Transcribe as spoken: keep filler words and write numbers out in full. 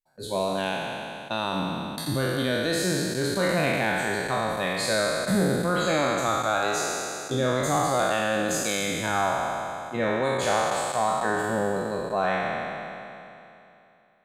as well. Um, but you know, this is this play kind of captures a couple things. So the first thing I want to talk about is, you know, we talked about Anna in this game, how, you know, what Josh Proctor's role would look like